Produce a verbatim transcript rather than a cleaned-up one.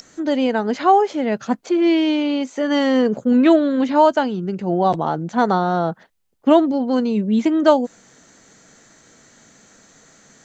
들이랑 샤워실을 같이 쓰는 공용 샤워장이 있는 경우가 많잖아. 그런 부분이 위생적